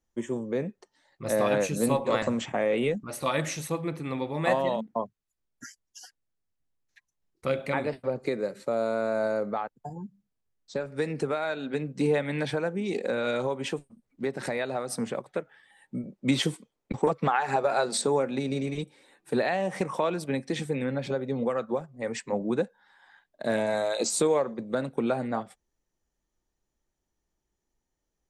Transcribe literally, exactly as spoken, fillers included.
بيشوف بنت. ما آه استوعبش البنت دي الصدمة اصلا يعني. مش حقيقيه. ما استوعبش صدمة ان باباه مات اه يعني. اه طيب حاجه كمل. شبه كده. فبعدها شاف بنت بقى، البنت دي هي منة شلبي. آه هو بيشوف، بيتخيلها بس مش اكتر. بيشوف خروجات معاها بقى، الصور ليه ليه ليه ليه. في الاخر خالص بنكتشف ان منة شلبي دي مجرد وهم، هي مش موجوده. آه الصور بتبان كلها انها